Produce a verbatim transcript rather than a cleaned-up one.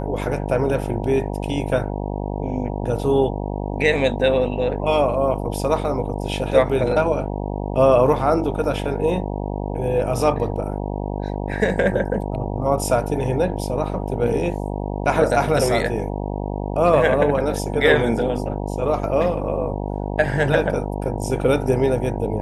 وحاجات تعملها في البيت، كيكة، مم. جاتو. جامد ده والله. اه اه فبصراحة انا ما كنتش احب تحفة ده. القهوة. اه اروح عنده كده عشان ايه، آه، اظبط بقى. نقعد ساعتين هناك بصراحة بتبقى ايه، احلى مساحة احلى ترويقة. ساعتين. اه اروق نفسي كده جامد ده وننزل. والله. صراحة اه اه لا، كانت كانت ذكريات جميلة جدا يعني.